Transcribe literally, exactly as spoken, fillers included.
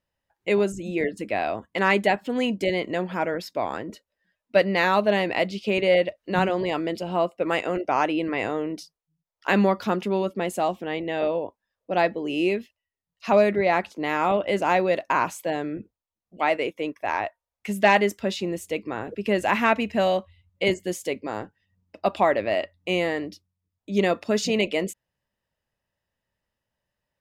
It was years ago, and I definitely didn't know how to respond. But now that I'm educated, not only on mental health, but my own body and my own, I'm more comfortable with myself and I know what I believe. How I would react now is I would ask them why they think that, because that is pushing the stigma, because a happy pill is the stigma, a part of it. And, you know, pushing against